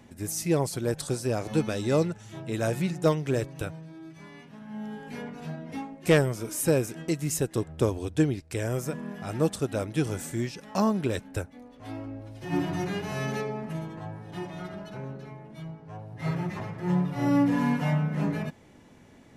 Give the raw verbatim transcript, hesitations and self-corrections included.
des sciences, lettres et arts de Bayonne et la ville d'Anglet. quinze, seize et dix-sept octobre deux mille quinze à Notre-Dame-du-Refuge à Anglet.